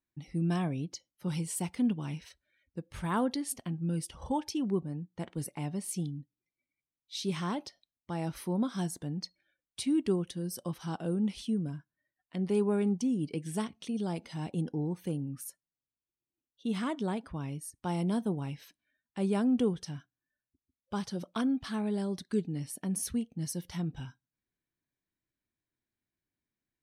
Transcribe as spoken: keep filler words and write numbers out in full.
who married for his second wife the proudest and most haughty woman that was ever seen. She had, by a former husband, two daughters of her own humour, and they were indeed exactly like her in all things. He had likewise, by another wife, a young daughter, but of unparalleled goodness and sweetness of temper.